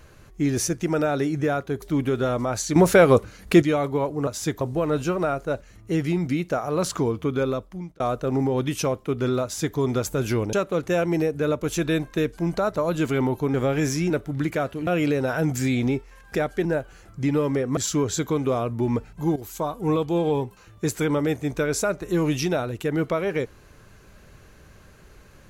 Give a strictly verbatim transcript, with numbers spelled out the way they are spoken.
il settimanale ideato e studio da Massimo Ferro, che vi augura una seconda buona giornata e vi invita all'ascolto della puntata numero diciotto della seconda stagione. Giato al termine della precedente puntata, oggi avremo con Varesina pubblicato Marilena Anzini, che ha appena di nome il suo secondo album Gurfa, un lavoro estremamente interessante e originale che a mio parere